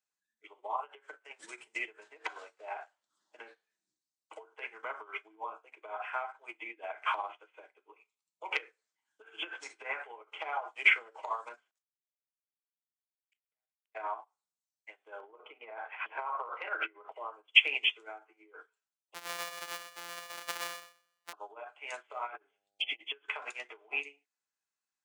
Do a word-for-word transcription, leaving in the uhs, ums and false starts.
There's a lot of different things we can do to manipulate that. And an important thing to remember is we want to think about how can we do that cost effectively. Okay, this is just an example of a cow's nutrient requirements. Now, and uh, looking at how her energy requirements change throughout the year. On the left-hand side, she's just coming into weaning.